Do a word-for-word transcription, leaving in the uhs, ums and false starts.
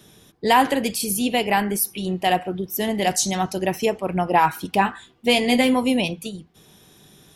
L'altra decisiva e grande spinta alla produzione della cinematografia pornografica venne dai movimenti hippie.